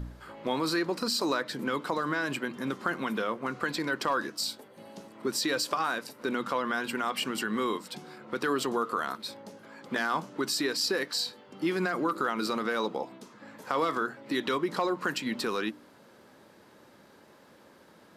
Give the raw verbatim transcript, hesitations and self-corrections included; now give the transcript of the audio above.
One was able to select no color management in the print window when printing their targets. With C S five, the no color management option was removed, but there was a workaround. Now, with C S six, even that workaround is unavailable. However, the Adobe Color Printer utility